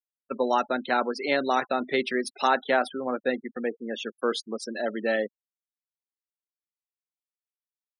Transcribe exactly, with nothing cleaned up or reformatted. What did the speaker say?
of the Locked On Cowboys and Locked On Patriots podcast. We want to thank you for making us your first listen every day.